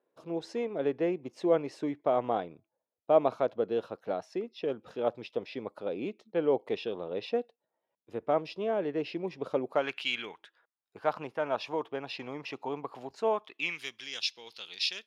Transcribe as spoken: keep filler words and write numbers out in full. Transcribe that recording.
אנחנו עושים על ידי ביצוע ניסוי פעמיים, פעם אחת בדרך הקלאסית של בחירת משתמשים אקראית ללא קשר לרשת, ופעם שנייה על ידי שימוש בחלוקה לקהילות, וכך ניתן להשוות בין השינויים שקורים בקבוצות עם ובלי השפעות הרשת,